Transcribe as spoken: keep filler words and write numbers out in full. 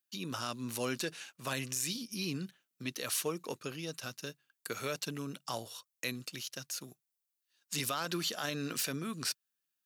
Team haben wollte, weil sie ihn mit Erfolg operiert hatte, gehörte nun auch endlich dazu. Sie war durch einen Vermögens